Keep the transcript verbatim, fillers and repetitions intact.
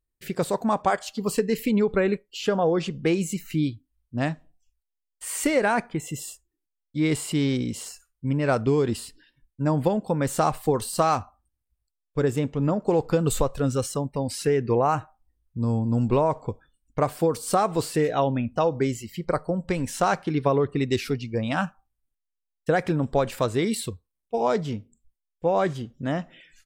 fica só com uma parte que você definiu para ele, que chama hoje base fee, né? Será que esses, que esses mineradores não vão começar a forçar, por exemplo, não colocando sua transação tão cedo lá no, num bloco, para forçar você a aumentar o base fee para compensar aquele valor que ele deixou de ganhar? Será que ele não pode fazer isso? Pode, pode, né?